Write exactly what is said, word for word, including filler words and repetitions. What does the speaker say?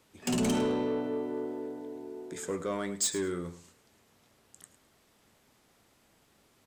Before going to